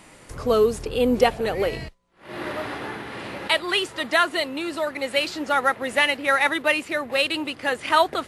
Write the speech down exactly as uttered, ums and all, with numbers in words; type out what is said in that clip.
closed indefinitely. At least a dozen news organizations are represented here. Everybody's here waiting because health officials